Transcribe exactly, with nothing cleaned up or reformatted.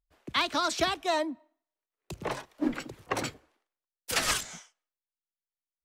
I call shotgun.